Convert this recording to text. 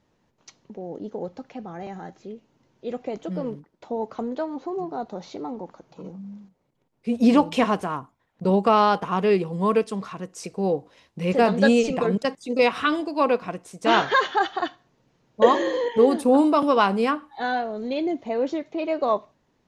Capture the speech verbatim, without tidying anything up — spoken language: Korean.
뭐 이거 어떻게 말해야 하지? 이렇게 조금 음. 더 감정 소모가 더 심한 것 같아요. 그 이렇게 하자. 너가 나를 영어를 좀 가르치고 내가 네 남자친구를 남자친구의 한국어를 가르치자. 어? 너무 좋은 방법 아니야? 아, 언니는 배우실 필요가 없,